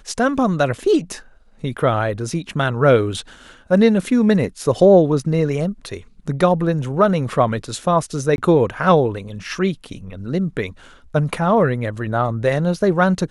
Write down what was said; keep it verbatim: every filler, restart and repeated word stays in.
"Stamp on their feet!" he cried as each man rose, and in a few minutes the hall was nearly empty, the goblins running from it as fast as they could, howling and shrieking and limping, and cowering every now and then as they ran to